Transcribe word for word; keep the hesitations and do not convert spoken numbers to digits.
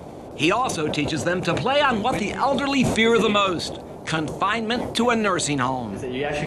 He also teaches them to play on what the elderly fear the most: confinement to a nursing home.